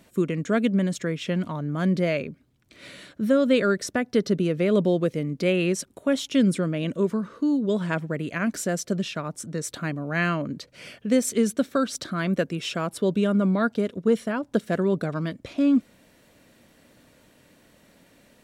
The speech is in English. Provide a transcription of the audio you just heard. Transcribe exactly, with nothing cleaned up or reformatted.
Food and Drug Administration on Monday. Though they are expected to be available within days, questions remain over who will have ready access to the shots this time around. This is the first time that these shots will be on the market without the federal government paying